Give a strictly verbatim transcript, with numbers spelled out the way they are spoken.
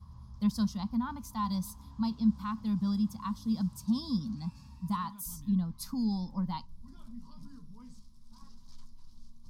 their socioeconomic status might impact their ability to actually obtain that, you know, tool or that